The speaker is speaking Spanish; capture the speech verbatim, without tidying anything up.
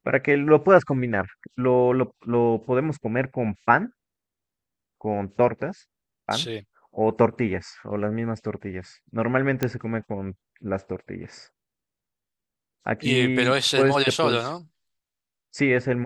para que lo puedas combinar. Lo, lo, lo podemos comer con pan, con tortas, pan, Sí. o tortillas, o las mismas tortillas. Normalmente se come con las tortillas. Y, pero Aquí, es el pues, mole te solo, puedes, ¿no? sí, es el